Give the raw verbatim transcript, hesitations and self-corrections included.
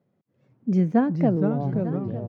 Jazakallah.